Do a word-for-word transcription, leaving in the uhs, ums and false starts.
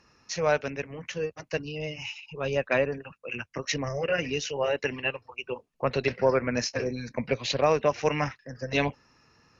Se va a depender mucho de cuánta nieve vaya a caer en, los, en las próximas horas y eso va a determinar un poquito cuánto tiempo va a permanecer el complejo cerrado. De todas formas, entendíamos